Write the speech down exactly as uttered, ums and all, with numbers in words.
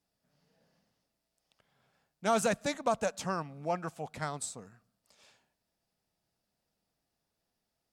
Now, as I think about that term, wonderful counselor,